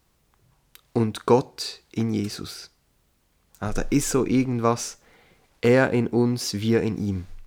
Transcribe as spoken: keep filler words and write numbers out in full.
und Gott in Jesus. Also da ist so irgendwas, er in uns, wir in ihm.